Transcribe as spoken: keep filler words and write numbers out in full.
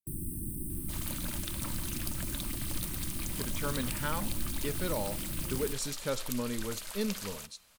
To determine how, if at all, the witness's testimony was influenced